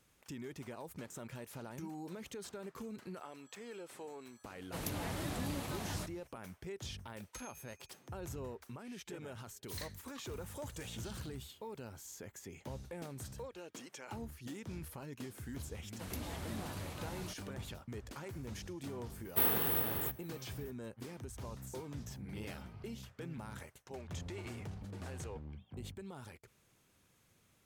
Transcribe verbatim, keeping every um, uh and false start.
die nötige Aufmerksamkeit verleihen. Du möchtest deine Kunden am Telefon bei Laune. Du wünschst dir beim Pitch ein Perfekt. Also, meine Stimme hast du. Ob frisch oder fruchtig, sachlich oder sexy, ob ernst oder Dieter. Auf jeden Fall gefühlsecht. Ich bin dein Sprecher mit eigenem Studio für Imagefilme, Werbespots und mehr. Ich bin Marek punkt de. Also, ich bin Marek.